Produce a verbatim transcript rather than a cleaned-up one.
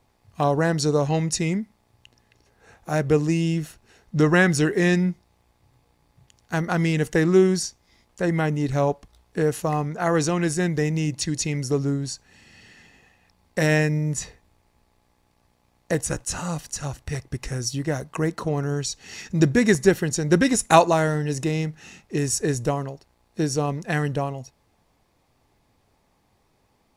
Uh, Rams are the home team. I believe the Rams are in. I, I mean, if they lose, they might need help. If um, Arizona's in, they need two teams to lose. And it's a tough, tough pick because you got great corners. And the biggest difference and the biggest outlier in this game is is Darnold, is um Aaron Donald.